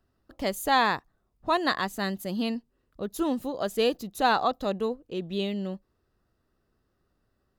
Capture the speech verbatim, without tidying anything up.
kɛse a hɔ na Asantehen Otumfo Osei Tutu a ɔtɔ do ebien no